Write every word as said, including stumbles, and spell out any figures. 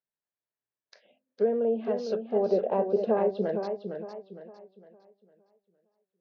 Brimley has supported advertisement.